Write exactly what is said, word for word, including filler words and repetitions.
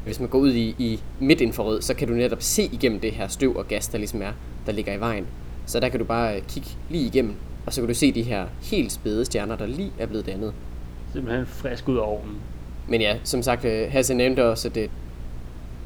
Hvis man går ud i, i midtinfrarød, så kan du netop se igennem det her støv og gas, der ligesom er, der ligger i vejen. Så der kan du bare kigge lige igennem, og så kan du se de her helt spæde stjerner, der lige er blevet dannet. Simpelthen frisk ud af ovnen. Men ja, som sagt, Hasse nævnte også, at det,